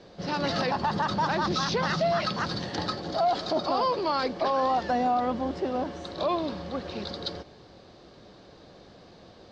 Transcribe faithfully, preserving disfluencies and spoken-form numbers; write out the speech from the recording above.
Sellotape. I just shut it. Oh, oh my God. Oh, aren't they horrible to us? Oh, wicked.